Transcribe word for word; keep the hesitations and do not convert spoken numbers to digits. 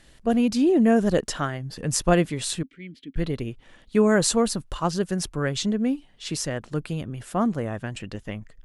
Bunny, do you know that at times, in spite of your supreme stupidity, you are a source of positive inspiration to me? She said, looking at me fondly, I ventured to think.